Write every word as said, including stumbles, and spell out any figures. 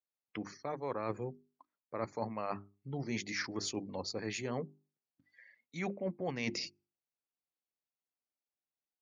Vento favorável para formar nuvens de chuva sobre nossa região. E o componente